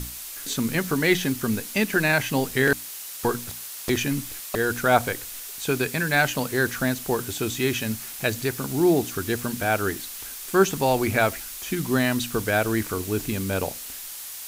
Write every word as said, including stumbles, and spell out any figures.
Some information from the International Air Transport Association, air traffic. So the International Air Transport Association has different rules for different batteries. First of all, we have two grams per battery for lithium metal.